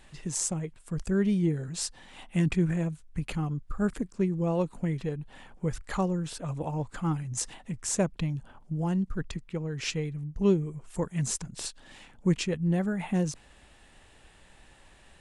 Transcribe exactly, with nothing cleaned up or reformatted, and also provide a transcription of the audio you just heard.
his site for thirty years and to have become perfectly well acquainted with colors of all kinds, excepting one particular shade of blue, for instance, which it never has